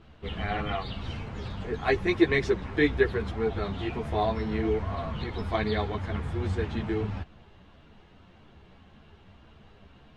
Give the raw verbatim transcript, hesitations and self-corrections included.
I don't know. I think it makes a big difference with um, people following you, uh, people finding out what kind of foods that you do.